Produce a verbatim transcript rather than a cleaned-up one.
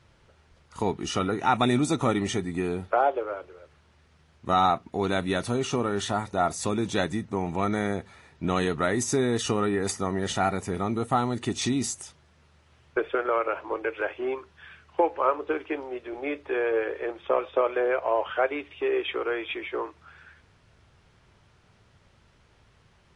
خب ایشالله اولین روز کاری میشه دیگه. بله بله بله. و اولویت‌های شورای شهر در سال جدید به عنوان نایب رئیس شورای اسلامی شهر تهران بفرمایید که چیست؟ بسم الله الرحمن الرحیم. خب همونطور که میدونید امسال سال آخری است که شورای ششم